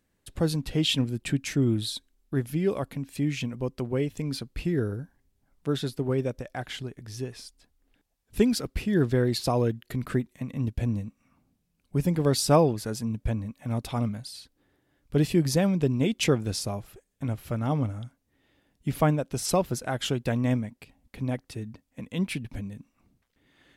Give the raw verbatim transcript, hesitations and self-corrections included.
This presentation of the two truths reveal our confusion about the way things appear versus the way that they actually exist. Things appear very solid, concrete, and independent. We think of ourselves as independent and autonomous. But if you examine the nature of the self and of phenomena, you find that the self is actually dynamic, connected, and interdependent.